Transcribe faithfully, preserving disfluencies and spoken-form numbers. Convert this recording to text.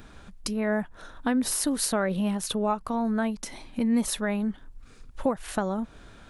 Dear, I'm so sorry he has to walk all night in this rain. Poor fellow.